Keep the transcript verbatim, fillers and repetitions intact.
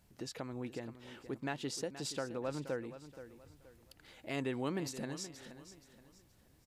this coming weekend, with matches set to start at eleven thirty. And in women's tennis,